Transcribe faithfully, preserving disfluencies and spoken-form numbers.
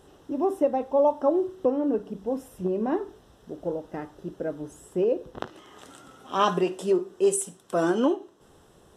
E você vai colocar um pano aqui por cima. Vou colocar aqui pra você. Abre aqui esse pano.